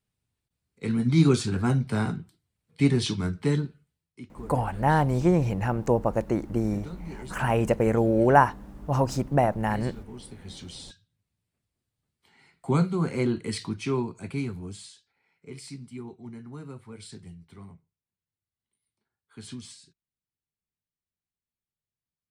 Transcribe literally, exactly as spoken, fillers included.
El mendigo se levanta, tira su mantel y ก่อนหน้านี้ก็ยังเห็นทำตัวปกติดีใครจะไปรู้ล่ะว่าเขาคิดแบบนั้น Cuando él escuchó aquella voz, él sintió una nueva fuerza dentro. Jesús